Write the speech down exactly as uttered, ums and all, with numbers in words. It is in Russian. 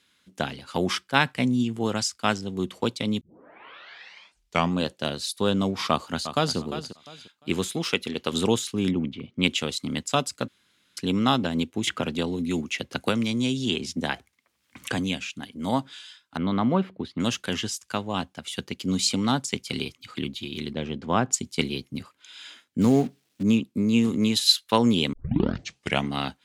деталях. А уж как они его рассказывают, хоть они там это, стоя на ушах рассказывают, его слушатели — это взрослые люди, нечего с ними цацкать. Если им надо, они пусть кардиологию учат. Такое мнение есть, да, конечно, но оно, на мой вкус, немножко жестковато. Все-таки, ну, семнадцатилетних людей или даже двадцатилетних, ну, не, не, не вполне прямо